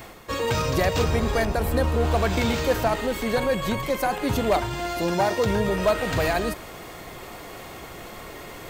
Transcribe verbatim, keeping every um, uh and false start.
Jaipur pink panthers ने pro kabaddi league के सातवें सीजन में जीत के साथ की शुरुआत। सोमवार को यू मुंबा को बयालीस